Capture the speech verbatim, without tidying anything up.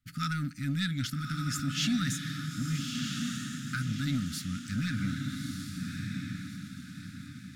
вкладываем энергию, чтобы этого не случилось, мы отдаем свою энергию